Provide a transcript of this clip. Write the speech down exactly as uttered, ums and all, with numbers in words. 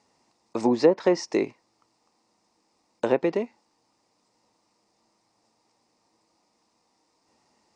Vous êtes resté. Répétez.